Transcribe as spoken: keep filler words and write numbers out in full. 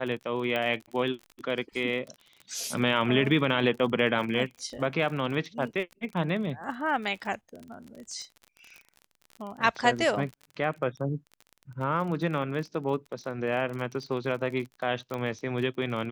लेता हूँ या एग बॉईल करके मैं आमलेट भी बना लेता हूँ, ब्रेड आमलेट। अच्छा बाकी आप नॉनवेज खाते हैं खाने में? हाँ मैं खाती हूँ नॉनवेज। आप अच्छा खाते हो? इसमें क्या पसंद? हाँ मुझे नॉनवेज तो बहुत पसंद है यार। मैं तो सोच रहा था कि काश तुम ऐसे मुझे कोई नॉन